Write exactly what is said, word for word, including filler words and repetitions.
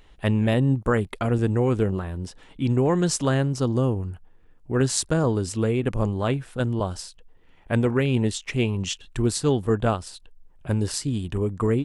and men break out of the northern lands, enormous lands alone, where a spell is laid upon life and lust, and the rain is changed to a silver dust, and the sea to a great